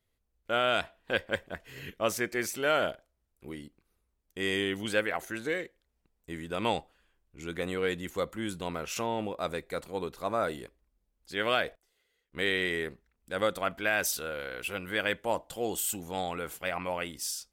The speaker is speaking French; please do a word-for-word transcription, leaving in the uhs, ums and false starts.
Ah, ah c'était cela. Oui. Et vous avez refusé? Évidemment. Je gagnerai dix fois plus dans ma chambre avec quatre heures de travail. C'est vrai. Mais, à votre place, euh, je ne verrai pas trop souvent le frère Maurice.